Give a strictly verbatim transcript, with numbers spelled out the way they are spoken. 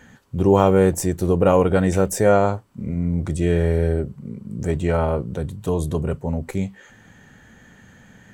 Druhá vec, je to dobrá organizácia, kde vedia dať dosť dobré ponuky.